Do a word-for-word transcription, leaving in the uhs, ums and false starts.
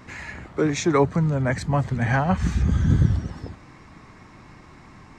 but it should open the next month and a half.